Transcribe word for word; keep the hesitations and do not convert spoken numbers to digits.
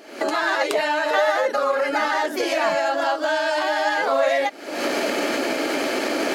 Моя дурна сделала.